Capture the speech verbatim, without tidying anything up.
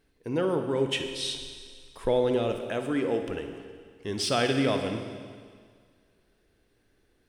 And there are roaches crawling out of every opening inside of the oven,